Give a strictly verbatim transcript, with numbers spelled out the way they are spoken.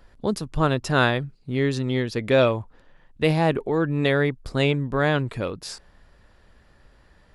Once upon a time, years and years ago, they had ordinary plain brown coats.